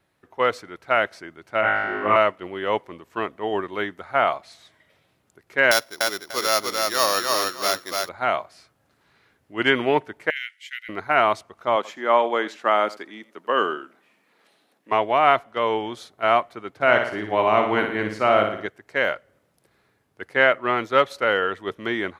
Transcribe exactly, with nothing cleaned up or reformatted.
requested a taxi. The taxi arrived and we opened the front door to leave the house. The cat that we had put out in the yard ran back into the house. We didn't want the cat shut in the house because she always tries to eat the bird. My wife goes out to the taxi while I went inside to get the cat. The cat runs upstairs with me and